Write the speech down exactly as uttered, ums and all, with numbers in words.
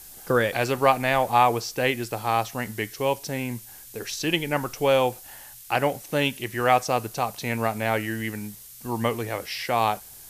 Correct. As of right now, Iowa State is the highest-ranked Big twelve team. They're sitting at number twelve. I don't think if you're outside the top ten right now, you even remotely have a shot